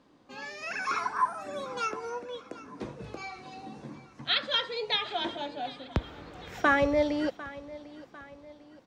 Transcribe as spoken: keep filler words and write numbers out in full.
Finally, finally, finally.